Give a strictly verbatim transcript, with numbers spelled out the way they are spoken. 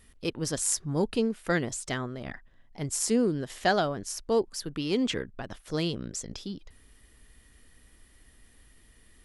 It was a smoking furnace down there, and soon the felloe and spokes would be injured by the flames and heat.